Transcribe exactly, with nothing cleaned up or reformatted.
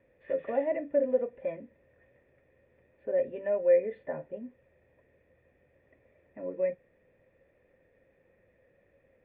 So go ahead and put a little pin so that you know where you're stopping. And we're going